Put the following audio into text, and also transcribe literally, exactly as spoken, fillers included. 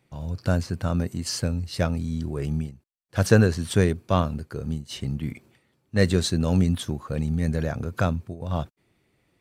哦，但是他们一生相依为命，他真的是最棒的革命情侣，那就是农民组合里面的两个干部哈。